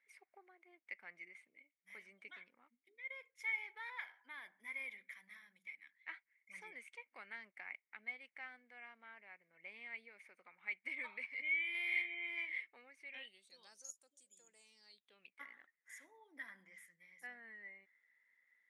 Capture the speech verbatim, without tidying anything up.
そこまでって感じですね、個人的には。まあ、慣れちゃえばまあ慣れるかなみたいな。あ、そうです。結構なんかアメリカンドラマあるあるの恋愛要素とかも入ってるんでへー面白いですよ。謎解きと恋愛とみたいな。そうなんですね。はい。